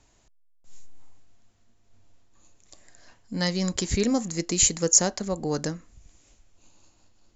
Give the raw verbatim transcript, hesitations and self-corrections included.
новинки фильмов две тысячи двадцатого года